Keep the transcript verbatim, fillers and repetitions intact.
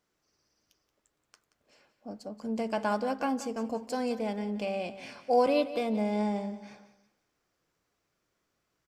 맞아. 근데 가 나도 약간 지금 걱정이 되는 게 어릴 때는